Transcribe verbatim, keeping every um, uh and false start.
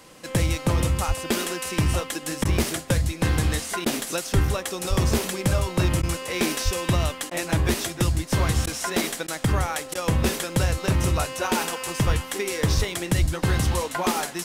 They ignore the possibilities of the disease infecting them in their seeds. Let's reflect on those whom we know living with AIDS. Show love, and I bet you they'll be twice as safe. And I cry, yo, live and let live till I die. Help us fight fear, shame and ignorance worldwide. This